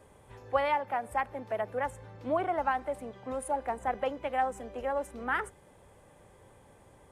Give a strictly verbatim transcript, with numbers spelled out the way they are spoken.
Puede alcanzar temperaturas muy relevantes, incluso alcanzar veinte grados centígrados más